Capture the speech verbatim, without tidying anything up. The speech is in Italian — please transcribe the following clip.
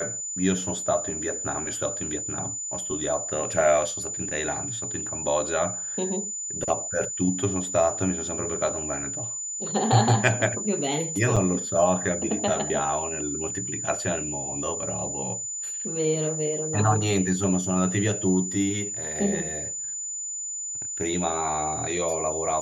io sono stato in Vietnam, io sono stato in Vietnam, ho studiato, cioè sono stato in Thailandia, sono stato in Cambogia, Mhm. dappertutto sono stato e mi sono sempre beccato un Veneto. Proprio Io non Veneto. lo so che abilità abbiamo nel moltiplicarci nel mondo, però boh. Vero, vero, E no, no. niente, insomma, sono andati via tutti. Mhm. E prima io lavoravo